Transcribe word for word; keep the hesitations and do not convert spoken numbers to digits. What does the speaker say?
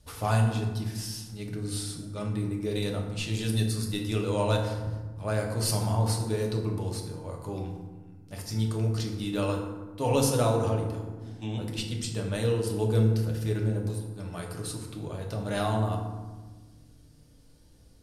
fajn, že ti někdo z Ugandy, Nigerie napíše, že z něco zdědil, jo, ale, ale jako sama o sobě je to blbost, jo, jako nechci nikomu křivdit, ale tohle se dá odhalit, jo. Hmm. A když ti přijde mail s logem tvé firmy nebo s logem Microsoftu a je tam reálná